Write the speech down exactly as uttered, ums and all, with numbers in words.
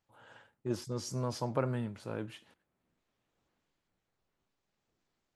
Esses não, não são para mim, percebes?